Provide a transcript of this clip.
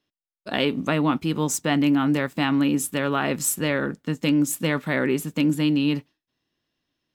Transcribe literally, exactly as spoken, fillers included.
I, I want people spending on their families, their lives, their the things, their priorities, the things they need.